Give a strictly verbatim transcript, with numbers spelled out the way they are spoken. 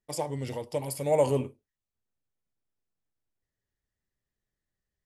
يا صاحبي مش غلطان اصلا ولا غلط.